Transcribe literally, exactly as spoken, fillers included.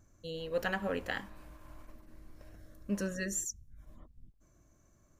mi botana favorita. Entonces,